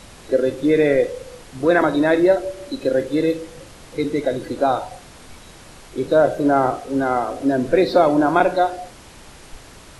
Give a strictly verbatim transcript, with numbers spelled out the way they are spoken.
que requiere buena maquinaria y que requiere gente calificada. Esta es una, una, una empresa, una marca